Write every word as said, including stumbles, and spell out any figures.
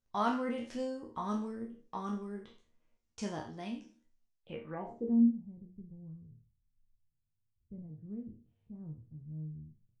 Onward it flew, onward, onward, till at length it rested on the head of the boy. Then a great shout arose.